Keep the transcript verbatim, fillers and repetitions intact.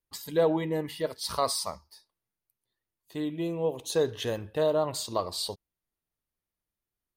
Tlawin amek i ɣ-ttxaṣṣant, tili ur ɣ-ttaǧǧant ara s leɣṣeb.